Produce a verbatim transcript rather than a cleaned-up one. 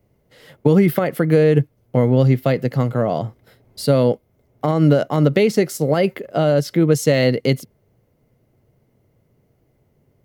Will he fight for good, or will he fight to conquer all? So on the on the basics, like uh, Scuba said, it's